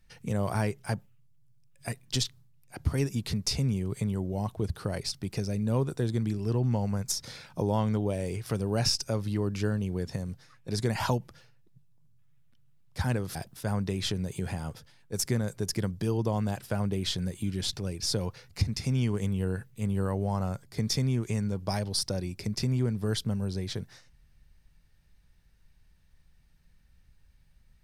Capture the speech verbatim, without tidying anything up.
you know, I, I, I just, I pray that you continue in your walk with Christ, because I know that there's going to be little moments along the way for the rest of your journey with him that is going to help kind of that foundation that you have. That's going to, that's going to build on that foundation that you just laid. So continue in your, in your Awana, continue in the Bible study, continue in verse memorization.